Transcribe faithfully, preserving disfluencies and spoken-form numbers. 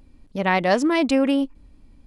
Yet I does my duty.